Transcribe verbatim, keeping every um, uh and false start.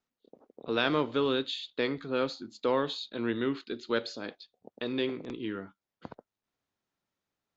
Alamo Village then closed its doors and removed its website, ending an era.